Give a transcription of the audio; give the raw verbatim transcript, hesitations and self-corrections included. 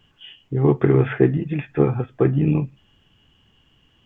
Его Превосходительство господину